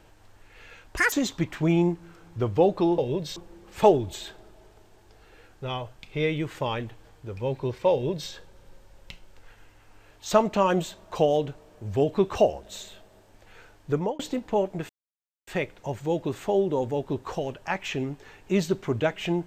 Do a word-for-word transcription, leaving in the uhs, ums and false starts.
Passes between the vocal folds, folds. Now here you find the vocal folds, sometimes called vocal cords. The most important effect of vocal fold or vocal cord action is the production